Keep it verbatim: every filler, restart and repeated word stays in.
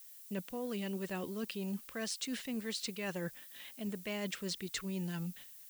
Napoleon, without looking, pressed two fingers together, and the badge was between them.